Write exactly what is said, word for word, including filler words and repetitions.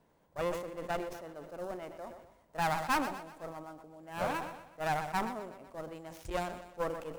cual el secretario es el doctor Boneto, trabajamos en forma mancomunada, trabajamos en coordinación porque